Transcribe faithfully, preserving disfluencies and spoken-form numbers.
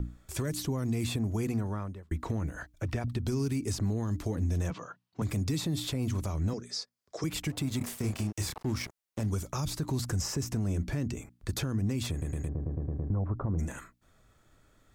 Threats to our nation waiting around every corner. Adaptability is more important than ever. When conditions change without notice, quick strategic thinking is crucial. And with obstacles consistently impending, determination in overcoming them.